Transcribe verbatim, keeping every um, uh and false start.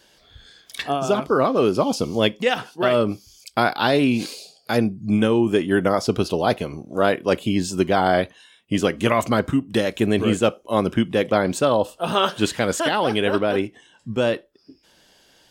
Uh, Zopperamo is awesome. Like, yeah, right. Um, I, I I know that you're not supposed to like him, right? Like, he's the guy. He's like, get off my poop deck, and then right. he's up on the poop deck by himself, uh-huh. just kind of scowling at everybody. But